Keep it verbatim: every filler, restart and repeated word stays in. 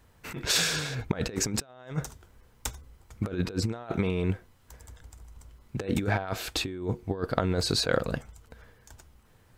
Might take some time, but it does not mean that you have to work unnecessarily.